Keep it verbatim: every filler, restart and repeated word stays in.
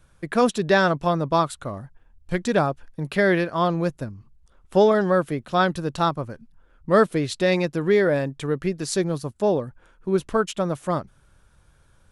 They coasted down upon the boxcar, picked it up, and carried it on with them. Fuller and Murphy climbed to the top of it, Murphy staying at the rear end to repeat the signals of Fuller, who was perched on the front.